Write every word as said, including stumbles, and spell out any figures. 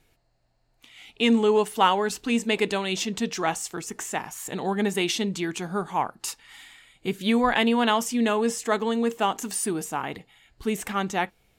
In lieu of flowers, please make a donation to Dress for Success, an organization dear to her heart. If you or anyone else you know is struggling with thoughts of suicide, please contact